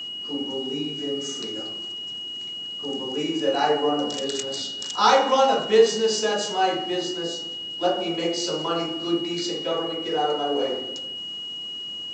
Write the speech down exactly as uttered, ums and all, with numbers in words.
who believe in freedom, who believe that I run a business. I run a business, that's my business. Let me make some money, good, decent government, get out of my way.